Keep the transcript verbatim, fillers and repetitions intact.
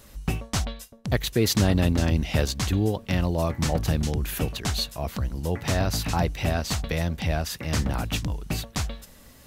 Xbase nine ninety-nine has dual analog multi-mode filters offering low pass, high pass, band pass, and notch modes.